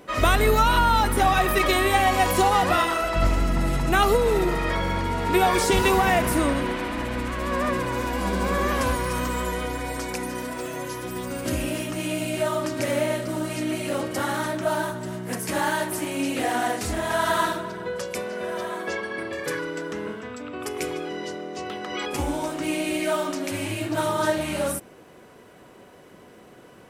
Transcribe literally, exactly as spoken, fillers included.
bali wote waifikirie ile toba, na huu ndio ushindi wetu.